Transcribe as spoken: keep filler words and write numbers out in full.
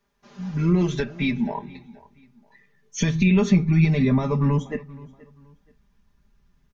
Blues de Piedmont. Su estilo se incluye en el llamado blues de Piedmont.